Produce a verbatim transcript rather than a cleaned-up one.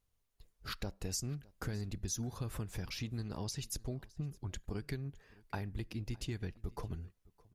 Stattdessen können die Besucher von verschiedenen Aussichtspunkten und Brücken Einblick in die Tierwelt bekommen.